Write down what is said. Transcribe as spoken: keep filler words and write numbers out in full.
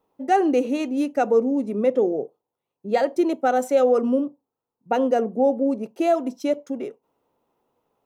gal nde heeɗi kabaruuji météo yaltini parasewol mum bangal goobuuji keewɗi ceettuɗe